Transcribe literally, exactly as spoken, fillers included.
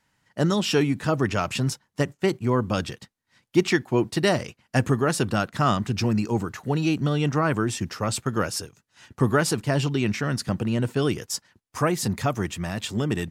And they'll show you coverage options that fit your budget. Get your quote today at Progressive dot com to join the over twenty-eight million drivers who trust Progressive. Progressive Casualty Insurance Company and Affiliates. Price and coverage match limited